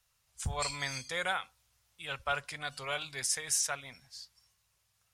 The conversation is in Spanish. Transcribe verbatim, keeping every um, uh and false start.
Formentera y al Parque Natural de Ses Salines.